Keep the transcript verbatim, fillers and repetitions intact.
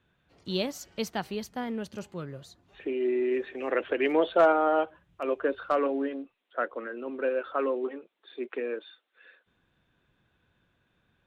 Y es esta fiesta en nuestros pueblos. Si, si nos referimos a, a lo que es Halloween, o sea, con el nombre de Halloween, sí que es